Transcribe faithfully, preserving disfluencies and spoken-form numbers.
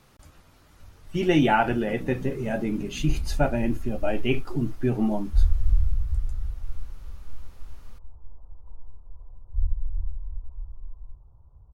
Viele Jahre leitete er den Geschichtsverein für Waldeck und Pyrmont.